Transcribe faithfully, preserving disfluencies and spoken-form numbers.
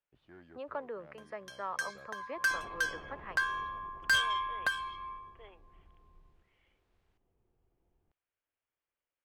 Những con đường kinh doanh do ông Thông viết và vừa được phát hành.